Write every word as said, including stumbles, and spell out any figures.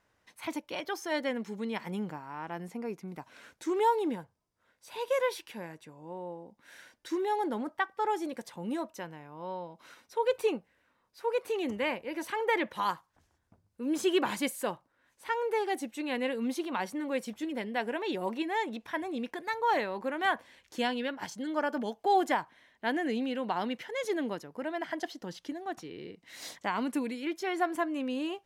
살짝 깨줬어야 되는 부분이 아닌가라는 생각이 듭니다. 두 명이면 세 개를 시켜야죠. 두 명은 너무 딱 떨어지니까 정이 없잖아요. 소개팅, 소개팅인데 이렇게 상대를 봐. 음식이 맛있어. 상대가 집중이 아니라 음식이 맛있는 거에 집중이 된다. 그러면 여기는 이 판은 이미 끝난 거예요. 그러면 기왕이면 맛있는 거라도 먹고 오자 라는 의미로 마음이 편해지는 거죠. 그러면 한 접시 더 시키는 거지. 자, 아무튼 우리 일칠삼삼 님이